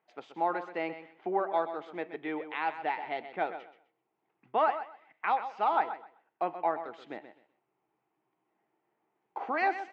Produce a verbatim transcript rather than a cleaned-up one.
It's the smartest thing for Arthur Smith to do as that head coach. But outside of Arthur Smith, Chris